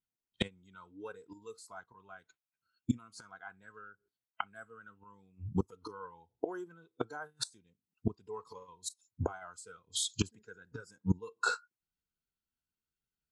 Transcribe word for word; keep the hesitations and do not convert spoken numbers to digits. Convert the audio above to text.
and, you know, what it looks like, or like, you know what I'm saying? Like I never, I'm never in a room with a girl or even a, a guy student with the door closed by ourselves, just because it doesn't look